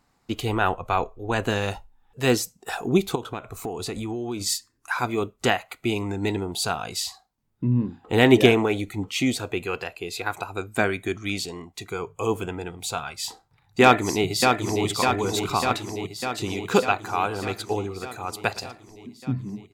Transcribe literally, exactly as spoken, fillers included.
came out about whether there's, we talked about it before, is that you always have your deck being the minimum size. Mm. In any yeah. game where you can choose how big your deck is, you have to have a very good reason to go over the minimum size. The yes. argument is, the argument you've always got a worse card, so you cut that card and it makes all your other cards better. Mm-hmm.